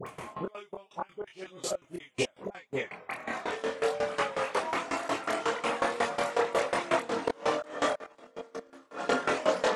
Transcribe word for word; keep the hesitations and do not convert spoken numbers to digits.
global ambitions and future. Thank you.